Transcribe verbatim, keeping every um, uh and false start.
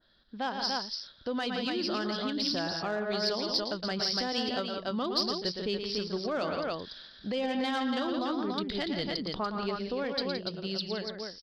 Thus, though my views on ahimsa are a result of my study of most of the faiths of the world, they are now no longer dependent upon the authority of these works.